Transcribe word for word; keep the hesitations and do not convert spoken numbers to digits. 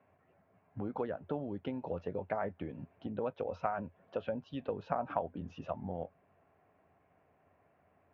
每個人都會經過這個階段，見到一座山，就想知道山後面是什麼。